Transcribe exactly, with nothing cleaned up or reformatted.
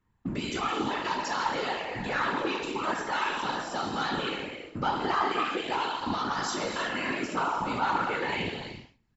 बिजोड भट्टाचार्य ज्ञानपीठ पुरस्कार से सम्मानित बंगला लेखिका महाश्वेता देवी सँ विवाह भेलनि।